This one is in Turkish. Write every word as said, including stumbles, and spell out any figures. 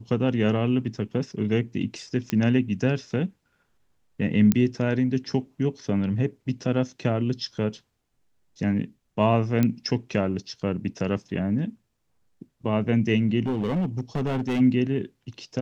bu kadar yararlı bir takas. Özellikle ikisi de finale giderse yani N B A tarihinde çok yok sanırım. Hep bir taraf karlı çıkar. Yani bazen çok karlı çıkar bir taraf yani. Bazen dengeli olur ama bu kadar dengeli iki